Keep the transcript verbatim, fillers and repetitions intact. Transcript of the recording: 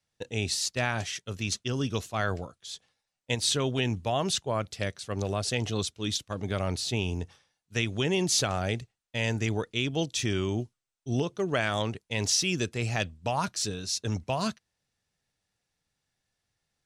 a stash of these illegal fireworks. And so when bomb squad techs from the Los Angeles Police Department got on scene, they went inside and they were able to look around and see that they had boxes and box.